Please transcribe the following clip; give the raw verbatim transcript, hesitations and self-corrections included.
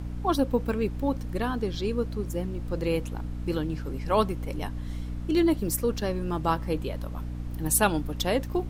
Možda po prvi put grade život u zemlji podrijetla, bilo njihovih roditelja ili u nekim slučajevima baka i djedova. Na samom početku